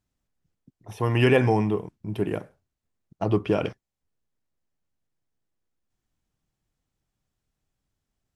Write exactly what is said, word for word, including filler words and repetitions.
Siamo i migliori al mondo, in teoria, a doppiare.